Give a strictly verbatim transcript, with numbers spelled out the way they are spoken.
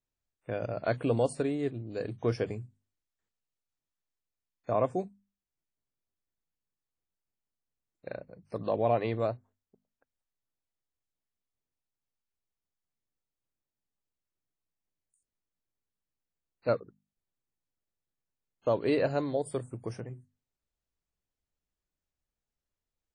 كأكل مصري ال- الكشري، تعرفوا؟ طب ده عبارة عن ايه بقى؟ طب, طب ايه اهم عنصر في الكشري؟